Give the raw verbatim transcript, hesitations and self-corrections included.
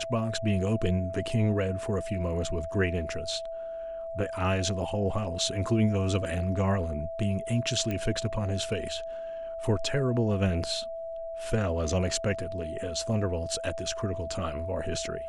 box being opened, the king read for a few moments with great interest, the eyes of the whole house, including those of Anne Garland, being anxiously fixed upon his face, for terrible events fell as unexpectedly as thunderbolts at this critical time of our history.